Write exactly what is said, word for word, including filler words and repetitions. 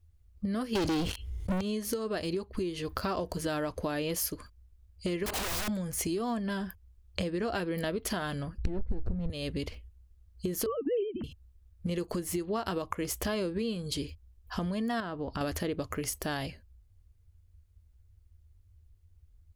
Nohiri n'eizooba ery'okwijuka okuzaarwa kwa Yesu eririkubaho omu nsi yoona ebiro abiri na bitaano eby'okwikumi n'ebiri. Eizooba eri nirikuzibwa abakristaayo baingi hamwe n'abo abatari bakristaayo.